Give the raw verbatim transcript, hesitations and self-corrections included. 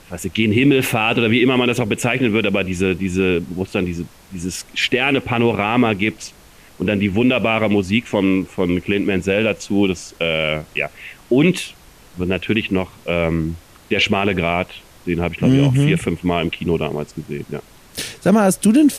was ich, Gen Himmelfahrt oder wie immer man das auch bezeichnen wird, aber diese, diese, wo es dann diese, dieses Sterne-Panorama gibt und dann die wunderbare Musik von, von Clint Mansell dazu, das, äh, ja. Und natürlich noch ähm, Der schmale Grat, den habe ich glaube ich mhm. auch vier, fünf Mal im Kino damals gesehen, ja. Sag mal, hast du denn